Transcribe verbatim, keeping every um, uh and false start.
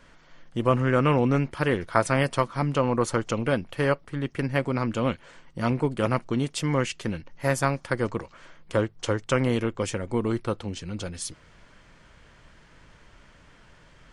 이번 훈련은 오는 팔 일 가상의 적 함정으로 설정된 퇴역 필리핀 해군 함정을 양국 연합군이 침몰시키는 해상 타격으로 결, 절정에 이를 것이라고 로이터 통신은 전했습니다.